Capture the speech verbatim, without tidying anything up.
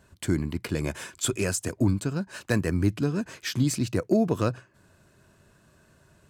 tönende Klänge. Zuerst der untere, dann der mittlere, schließlich der obere.